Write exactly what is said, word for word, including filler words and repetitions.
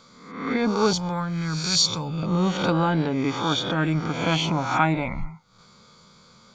Cribb was born near Bristol but moved to London before starting professional fighting.